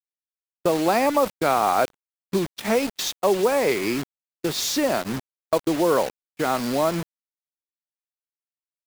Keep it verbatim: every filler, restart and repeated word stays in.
the Lamb of God who takes away the sin of the world. John one,